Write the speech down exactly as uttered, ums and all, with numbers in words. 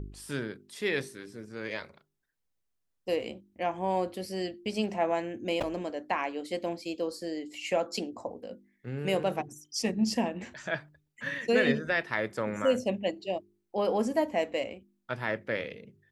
是，确实是这样啊。对，然后就是毕竟台湾没有那么的大，有些东西都是需要进口的，嗯、没有办法生产。那你是在台中吗？所以成本就我我是在台北啊，台北。